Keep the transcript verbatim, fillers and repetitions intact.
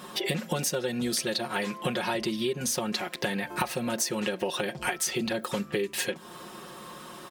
in unseren Newsletter ein und erhalte jeden Sonntag deine Affirmation der Woche als Hintergrundbild für